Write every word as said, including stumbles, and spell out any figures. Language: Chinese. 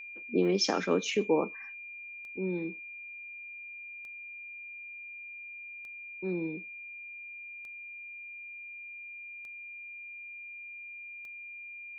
因为小时候去过。嗯嗯